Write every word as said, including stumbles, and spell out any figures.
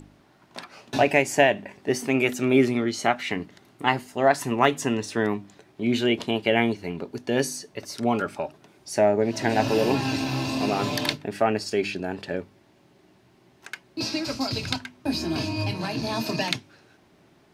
Like I said, this thing gets amazing reception. I have fluorescent lights in this room. Usually you can't get anything, but with this, it's wonderful. So let me turn it up a little. Hold on. Let me find a station then too. Clear to partly personal, and right now for back.